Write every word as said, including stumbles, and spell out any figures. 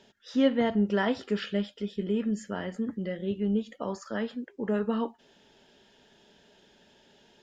Hier werden gleichgeschlechtliche Lebensweisen in der Regel nicht ausreichend oder überhaupt